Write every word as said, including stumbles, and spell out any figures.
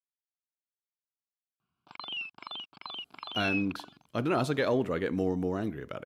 And I don't know, as I get older, I get more and more angry about